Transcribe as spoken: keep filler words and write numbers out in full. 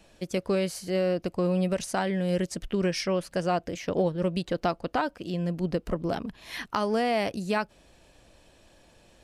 Якоїсь такої універсальної рецептури, що сказати, що о, робіть отак, отак, і не буде проблеми. Але як